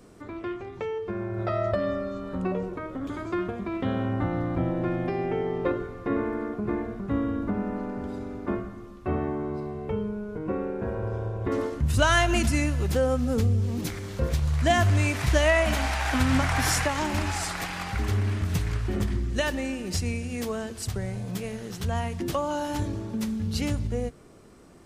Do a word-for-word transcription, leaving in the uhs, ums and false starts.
Fly me to the moon, let me play among the stars. Let me see what spring is like on Jupiter.